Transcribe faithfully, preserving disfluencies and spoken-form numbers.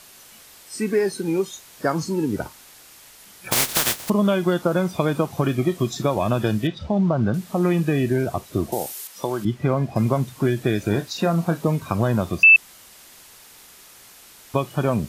씨비에스 뉴스 양승일입니다. 경찰이 코로나십구에 따른 사회적 거리두기 조치가 완화된 뒤 처음 맞는 할로윈데이를 앞두고 서울 이태원 관광특구 일대에서의 치안 활동 강화에 나섰습니다. 촬영